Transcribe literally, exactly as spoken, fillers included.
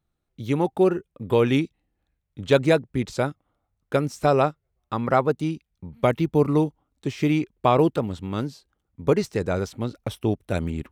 یِمو کوٚر گولی، جگگیاہپیٹسا، گنستھالا، امراوتی، بھٹی پورلو تہٕ شری پاروتمس منٛز بٔڑِس تعدادس منٛز استوپ تٲمیر۔